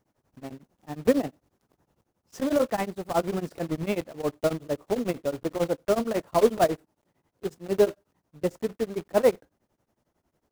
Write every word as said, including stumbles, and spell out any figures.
men and women. Similar kinds of arguments can be made about terms like homemakers, because a term like housewife is neither descriptively correct